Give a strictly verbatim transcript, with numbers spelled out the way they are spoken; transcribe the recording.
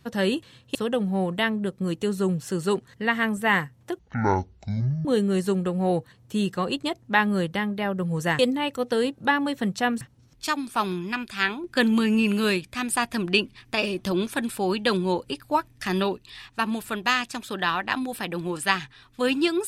cho thấy số đồng hồ đang được người tiêu dùng sử dụng là hàng giả, tức là cứ mười người dùng đồng hồ thì có ít nhất ba người đang đeo đồng hồ giả. Hiện nay có tới ba mươi phần trăm. Trong vòng năm tháng, gần mười nghìn người tham gia thẩm định tại hệ thống phân phối đồng hồ Xwatt Hà Nội và một phần ba trong số đó đã mua phải đồng hồ giả với những